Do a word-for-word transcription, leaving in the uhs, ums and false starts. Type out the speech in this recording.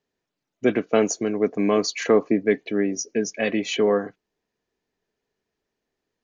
The defenceman with the most trophy victories is Eddie Shore.